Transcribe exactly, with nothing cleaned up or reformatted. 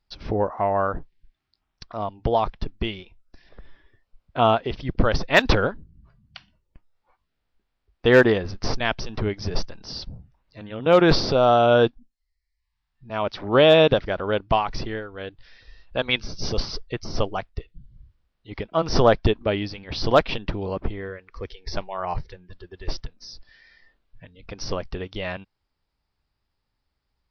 for our um, block to be. Uh, if you press enter, there it is. It snaps into existence. And you'll notice uh, now it's red. I've got a red box here. Red. That means it's, it's selected. You can unselect it by using your selection tool up here and clicking somewhere off into the distance. And you can select it again.